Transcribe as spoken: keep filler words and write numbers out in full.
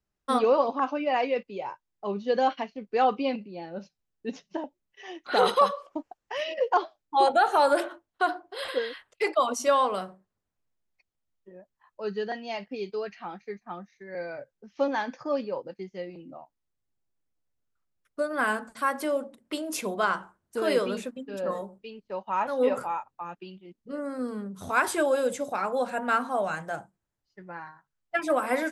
游泳的话会越来越扁，我觉得还是不要变扁了，就觉得想法。好的好的，太搞笑了。是，我觉得你也可以多尝试尝试芬兰特有的这些运动。芬兰它就冰球吧，特有的是冰球，冰球、滑雪、滑滑冰这些。嗯，滑雪我有去滑过，还蛮好玩的，是吧？但是我还是